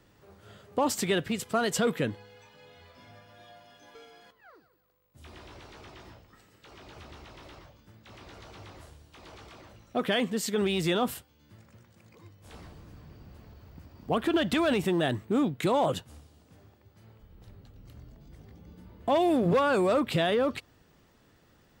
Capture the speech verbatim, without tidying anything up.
Boss, to get a Pizza Planet token. Okay, this is going to be easy enough. Why couldn't I do anything then? Oh, God. Oh, whoa, okay, okay.